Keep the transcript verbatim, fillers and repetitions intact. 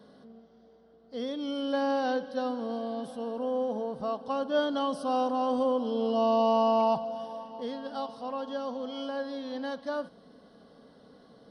إلا تنصروه فقد نصره الله إذ أخرجه الذين كفروا